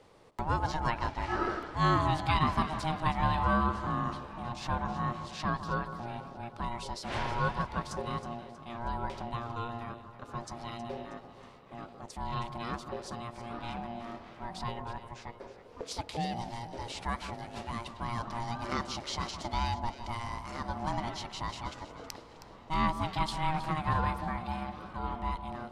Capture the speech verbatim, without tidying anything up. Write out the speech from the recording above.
What was it like out there? Uh, it was good. I thought the team played really well. Uh, you know, showed them the shot clock. We, we played our system really well, got pucks to the net, and you know, really worked them down low on their offensive end. And, uh, you know, that's really all you can ask for a Sunday afternoon game, and uh, we're excited about it for sure. What's the key to the, the structure that you guys play out there? They can have success today, but uh, have a limited success yesterday. Yeah, I think yesterday we kind of got away from our game a little bit. You know,